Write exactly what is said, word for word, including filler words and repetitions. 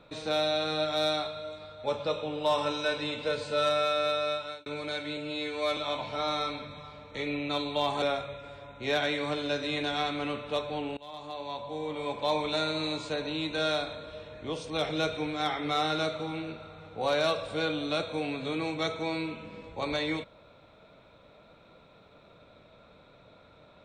واتقوا الله الذي تساءلون به والأرحام إن الله يا أيها الذين آمنوا اتقوا الله وقولوا قولا سديدا يصلح لكم أعمالكم ويغفر لكم ذنوبكم ومن يطع